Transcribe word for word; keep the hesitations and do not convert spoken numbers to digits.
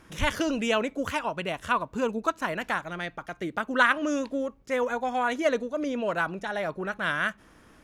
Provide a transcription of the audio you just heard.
แค่ครึ่งเดียวนี่กูแค่ออกไปแดกข้าวกับเพื่อนกูก็ใส่หน้ากากอนามัยปกติปะกูล้างมือกูเจลแอลกอฮอล์ไอ้เหี้ยอะไรกูก็มีหมดอ่ะมึงจะอะไรกับกูนักหนา